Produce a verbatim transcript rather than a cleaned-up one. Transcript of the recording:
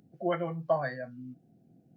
กลัวโดนต่อยอ่ะ